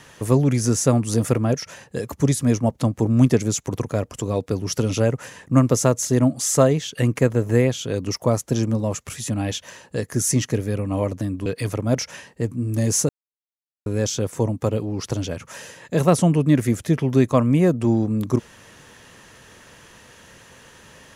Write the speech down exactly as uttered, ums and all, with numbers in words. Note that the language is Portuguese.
valorização dos enfermeiros, que por isso mesmo optam por muitas vezes por trocar Portugal pelo estrangeiro. No ano passado saíram seis em cada dez dos quase três mil novos profissionais que se inscreveram na Ordem dos Enfermeiros. Nessa dez foram para o estrangeiro. A redação do Dinheiro Vivo, título de Economia do grupo